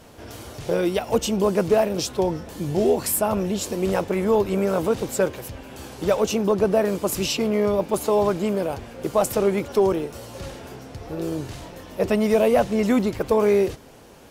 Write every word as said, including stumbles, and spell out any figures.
Я очень благодарен, что Бог сам лично меня привел именно в эту церковь. Я очень благодарен посвящению апостола Владимира и пастору Виктории. Это невероятные люди, которые